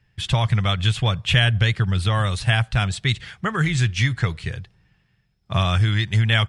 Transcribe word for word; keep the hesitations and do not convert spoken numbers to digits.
He was talking about just what Chad Baker Mazzaro's halftime speech. Remember, he's a JUCO kid uh, who who now